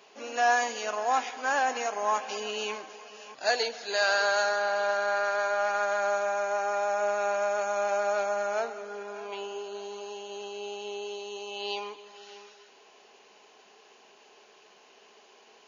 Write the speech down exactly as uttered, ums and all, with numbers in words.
بسم الله الرحمن الرحيم ألف لام ميم